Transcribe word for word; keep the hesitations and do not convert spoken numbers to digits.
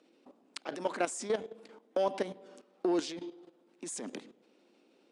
A democracia, ontem, hoje e sempre.